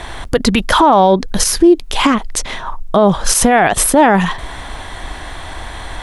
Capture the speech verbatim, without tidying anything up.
but to be called a sweet cat. Oh, Sarah, Sarah.